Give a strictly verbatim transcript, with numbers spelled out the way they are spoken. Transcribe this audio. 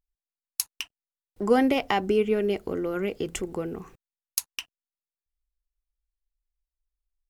Gonde abiriyo ne olore e tugono.